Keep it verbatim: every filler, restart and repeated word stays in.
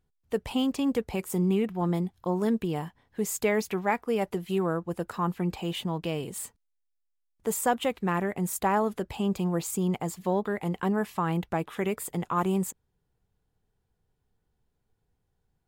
The painting depicts a nude woman, Olympia, who stares directly at the viewer with a confrontational gaze. The subject matter and style of the painting were seen as vulgar and unrefined by critics and audience.